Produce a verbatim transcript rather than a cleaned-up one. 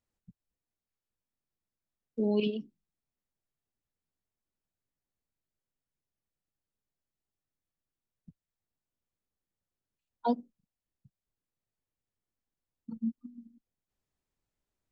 Ui, ờ,